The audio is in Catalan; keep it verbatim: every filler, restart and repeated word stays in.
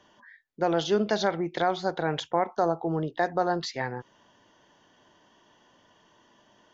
de les Juntes Arbitrals de Transport de la Comunitat Valenciana.